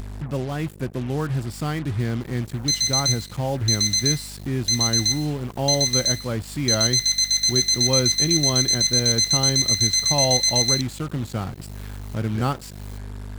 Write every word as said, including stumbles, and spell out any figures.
the life that the Lord has assigned to him and to which God has called him. This is my rule in all the ecclesiae, which was anyone at the time of his call already circumcised. Let him not